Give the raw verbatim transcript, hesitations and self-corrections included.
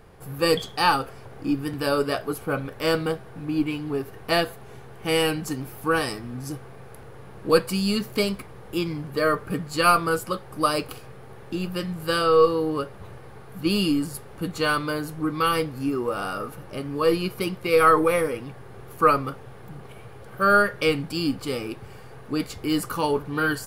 veg out, even though that was from M meeting with F, hands and friends. What do you think in their pajamas look like, even though these pajamas remind you of? And what do you think they are wearing? From her and D J, which is called Mercy.